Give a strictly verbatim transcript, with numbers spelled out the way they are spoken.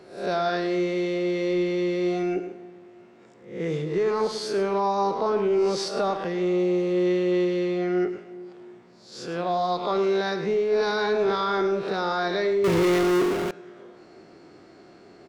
اهدنا الصراط المستقيم صراط الذين أنعمت عليهم